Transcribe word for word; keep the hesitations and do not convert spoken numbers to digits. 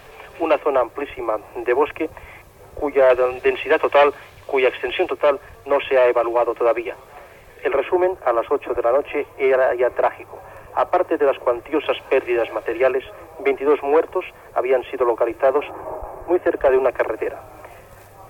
una zona amplísima de bosque cuya densidad total, cuya extensión total no se ha evaluado todavía. El resumen a las ocho de la noche era ya trágico. Aparte de las cuantiosas pérdidas materiales, veintidós muertos habían sido localizados muy cerca de una carretera.